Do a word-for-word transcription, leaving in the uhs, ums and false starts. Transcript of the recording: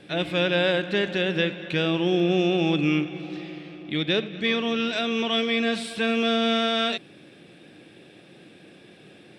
أفلا تتذكرون يدبر الأمر من السماء